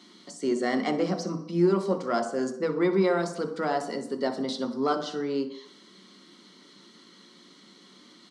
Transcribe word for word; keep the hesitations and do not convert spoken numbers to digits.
season, and they have some beautiful dresses. The Riviera slip dress is the definition of luxury.